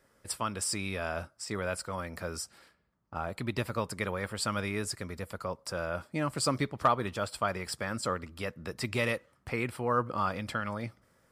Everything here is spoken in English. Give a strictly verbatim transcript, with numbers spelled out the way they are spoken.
it's fun to see uh, see where that's going, because uh, it can be difficult to get away for some of these. It can be difficult to, you know, for some people probably to justify the expense or to get the, to get it paid for uh, internally.